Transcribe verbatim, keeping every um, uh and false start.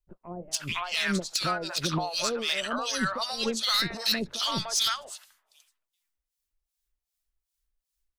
I am, I am the starting this call like I made earlier. I'm only starting to make the call myself.